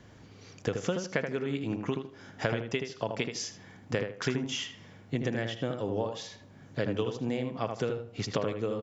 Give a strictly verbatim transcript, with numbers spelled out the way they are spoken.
The first category includes heritage orchids that clinch international awards and those named after historical